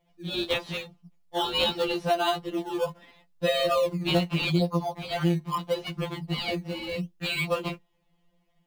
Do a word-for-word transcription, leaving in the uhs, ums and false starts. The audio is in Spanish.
Y ya sé, odiándoles a la te lo juro. Pero mira que ella como que ya no importa, simplemente me pide igual que